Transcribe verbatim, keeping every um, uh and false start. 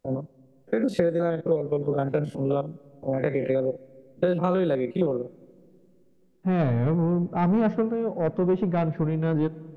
একটু ছেড়ে দিলাম, একটু অল্প অল্প গান টান শুনলাম, সময়টা কেটে গেল, বেশ ভালোই লাগে, কি বলো? হ্যাঁ, আমি আসলে অত বেশি গান শুনি না যে